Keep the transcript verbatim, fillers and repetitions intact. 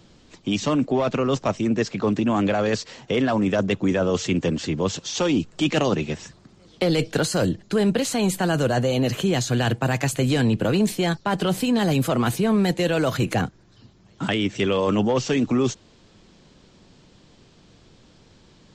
Y son cuatro los pacientes que continúan graves en la unidad de cuidados intensivos. Soy Quique Rodríguez. Electrosol, tu empresa instaladora de energía solar para Castellón y provincia, patrocina la información meteorológica. Hay cielo nuboso incluso